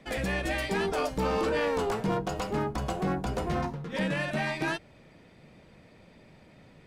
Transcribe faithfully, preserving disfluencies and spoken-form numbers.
Viene regando flores. Viene regando.